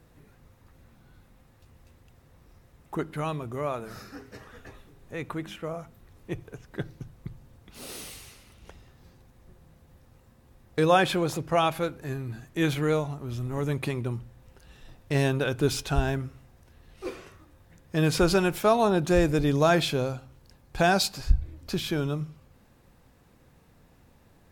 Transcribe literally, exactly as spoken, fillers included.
Quick draw McGraw there. Hey, quick straw. Yeah, that's good. Elisha was the prophet in Israel. It was the northern kingdom. And at this time, and it says, and it fell on a day that Elisha passed to Shunem,